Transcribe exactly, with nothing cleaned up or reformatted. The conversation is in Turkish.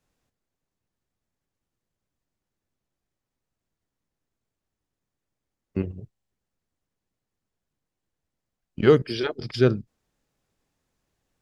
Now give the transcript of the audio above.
Hı hı. Yok, güzel güzel.